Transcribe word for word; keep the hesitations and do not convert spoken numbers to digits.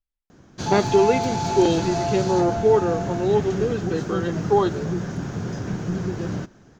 After leaving school, he became a reporter on the local newspaper in Croydon.